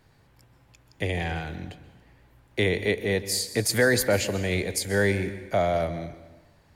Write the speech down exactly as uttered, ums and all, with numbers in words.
And it, it, it's it's very special to me. It's very um,